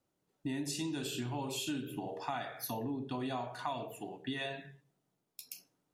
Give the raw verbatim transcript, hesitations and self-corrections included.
年轻的时候是左派，走路都要靠左边。